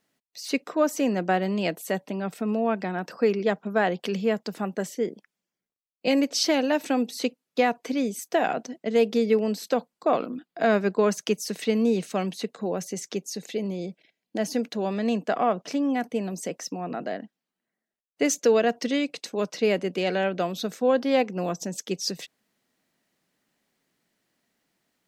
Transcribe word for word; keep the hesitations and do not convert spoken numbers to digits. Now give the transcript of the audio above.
Psykos innebär en nedsättning av förmågan att skilja på verklighet och fantasi. Enligt källa från psykiatristöd, Region Stockholm, övergår schizofreniform psykos i schizofreni när symptomen inte avklingat inom sex månader. Det står att drygt två tredjedelar av de som får diagnosen schizofreni